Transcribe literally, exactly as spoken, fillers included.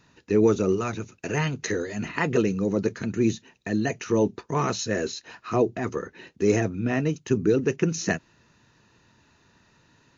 There was a lot of rancor and haggling over the country's electoral process. However, they have managed to build a consensus